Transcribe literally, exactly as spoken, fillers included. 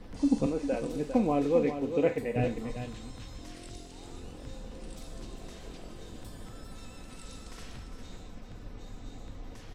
¿Cómo conoces a Arun? Es como algo de cultura general, general, ¿no?